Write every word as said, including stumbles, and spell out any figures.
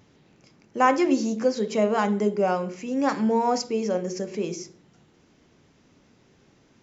larger vehicles will travel underground freeing up more space on the surface